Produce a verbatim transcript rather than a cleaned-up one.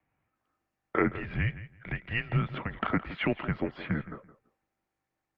À Gizeh, les guildes sont une tradition très ancienne.